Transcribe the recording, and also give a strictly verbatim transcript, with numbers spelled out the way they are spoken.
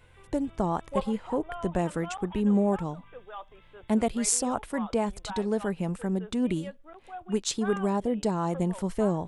been thought that he hoped the beverage would be mortal, and that he sought for death to deliver him from a duty which he would rather die than fulfill.